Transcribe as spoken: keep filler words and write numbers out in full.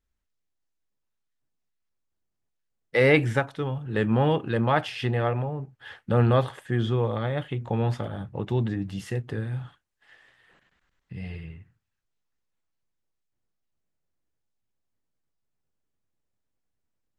Exactement. Les, mo- les matchs, généralement, dans notre fuseau horaire, ils commencent à, autour de dix-sept heures. Et